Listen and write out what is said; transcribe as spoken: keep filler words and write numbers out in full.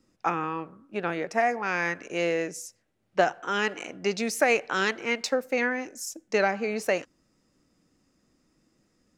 um, you know, your tagline is the un, did you say uninterference? Did I hear you say